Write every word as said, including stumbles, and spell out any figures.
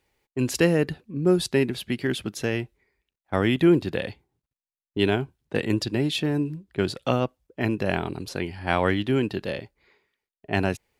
Instead, most native speakers would say, "How are you doing today?" You know, the intonation goes up and down. I'm saying, "How are you doing today?" And I